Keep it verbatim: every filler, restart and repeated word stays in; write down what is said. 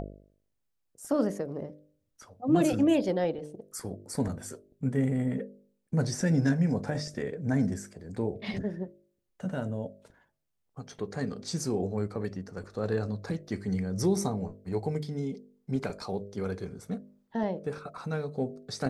そうですよね。そう。あんままず、りイメージないですね。そう、そうなんです。で、まあ実際に波も大してないんですけれど、ただあの、まあ、ちょっとタイの地図を思い浮かべていただくと、あれ、あの、タイっていう国がゾウさんを横向きに見た顔って言われてるんですね。はい。で、は鼻がこう、下